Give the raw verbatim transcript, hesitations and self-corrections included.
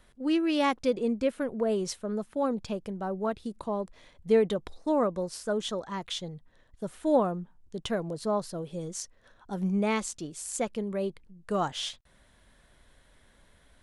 We reacted in different ways from the form taken by what he called their deplorable social action. The form, the term was also his, of nasty, second-rate gush.